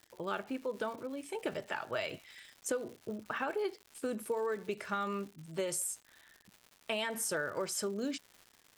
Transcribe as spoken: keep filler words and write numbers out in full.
a lot of people don't really think of it that way. So how did Food Forward become this answer or solution